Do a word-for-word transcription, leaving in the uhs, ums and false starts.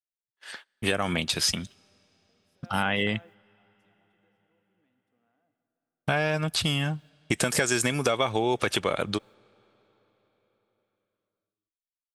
Geralmente, assim. Sério, porque Aí, lá tem muito desenvolvimento, né? é, não tinha. E tanto que às vezes nem mudava a roupa, tipo, a do